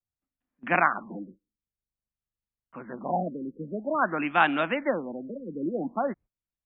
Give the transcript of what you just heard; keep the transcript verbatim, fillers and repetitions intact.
Gradoli. Cosa gradoli? Cosa gradoli vanno a vedere? Gradoli è un paese